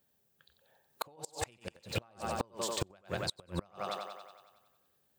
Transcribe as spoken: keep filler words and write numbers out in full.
Coarse paper that applies volts to weapons when rubbed.